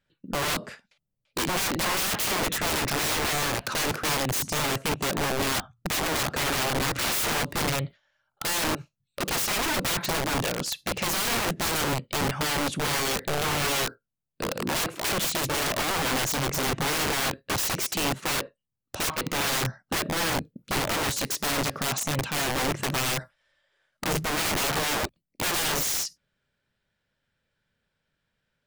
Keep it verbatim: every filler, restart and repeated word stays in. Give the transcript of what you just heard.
book. They're actually trying to drown out concrete and steel. I think that will not, that will not go well, in my personal opinion. Um, okay, so I want to go back to the windows, because I have been in homes where your, like, for instance, the old as an example, I have a sixteen-foot pocket door that really, you know, almost expands across the entire length of our, of the window. It is